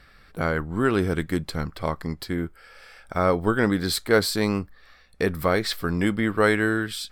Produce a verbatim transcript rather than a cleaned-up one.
I really had a good time talking to. Uh, we're going to be discussing advice for newbie writers